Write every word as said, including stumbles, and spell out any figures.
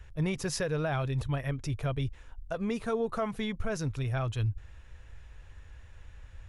Anita said aloud into my empty cubby. Miko will come for you presently, Haljan.